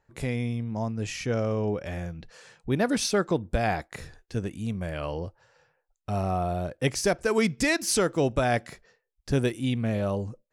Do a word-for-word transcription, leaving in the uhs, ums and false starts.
came on the show, and we never circled back to the email, uh, except that we did circle back to the email